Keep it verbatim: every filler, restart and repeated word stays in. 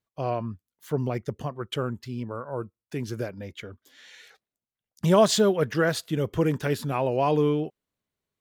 um, from like the punt return team or, or things of that nature. He also addressed, you know, putting Tyson Alualu